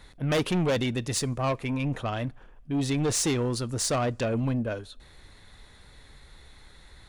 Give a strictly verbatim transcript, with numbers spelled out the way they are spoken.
and making ready the disembarking incline, losing the seals of the side dome windows.